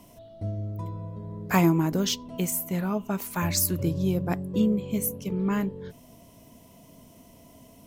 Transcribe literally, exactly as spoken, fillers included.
پیامداش اضطراب و فرسودگیه و این حس که من